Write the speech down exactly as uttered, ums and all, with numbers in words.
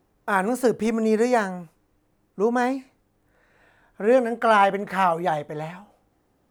อ่านหนังสือพิมพ์นี้หรือยังรู้ไหมเรื่องนั้นกลายเป็นข่าวใหญ่ไปแล้ว